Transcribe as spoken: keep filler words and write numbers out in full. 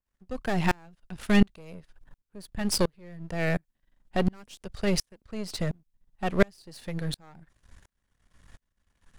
The book I have, a friend gave, whose pencil here and there had notched the place that pleased him, at rest his fingers are.